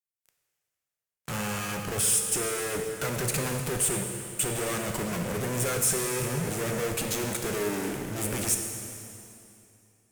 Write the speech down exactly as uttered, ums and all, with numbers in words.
A prostě tam teďka mám to, co, co dělám, jako mám organizaci, mm. velký gym, který v Uzbekistánu